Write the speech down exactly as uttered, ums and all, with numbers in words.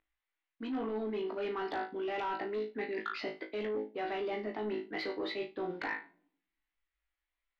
Minu looming võimaldab mul elada mitmekülgset elu ja väljendada mitmesuguseid tunde.